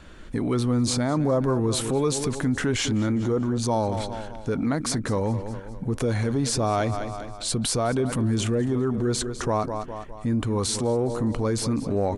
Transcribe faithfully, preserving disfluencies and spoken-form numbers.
It was when Sam Weber was fullest of contrition and good resolves that Mexico, with a heavy sigh, subsided from his regular brisk trot into a slow, complacent walk.